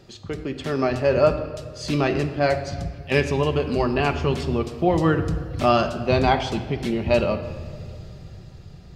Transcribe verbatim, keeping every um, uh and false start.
Just quickly turn my head up, see my impact, and it's a little bit more natural to look forward uh, than actually picking your head up.